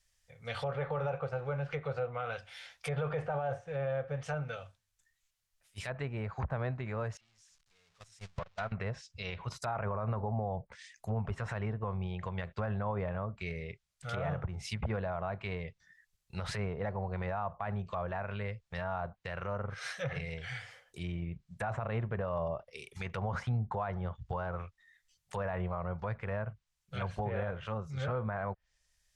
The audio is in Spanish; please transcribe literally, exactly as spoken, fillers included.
Mejor recordar cosas buenas que cosas malas. ¿Qué es lo que estabas eh, pensando? Fíjate que justamente que vos decís eh, cosas importantes, eh, justo estaba recordando cómo, cómo empecé a salir con mi, con mi actual novia, ¿no? Que, que al Ah, principio la verdad que, no sé, era como que me daba pánico hablarle, me daba terror, eh, y te vas a reír, pero eh, me tomó cinco años poder, poder animarme, ¿puedes creer? No puedo creer, hostia. yo, yo No, me,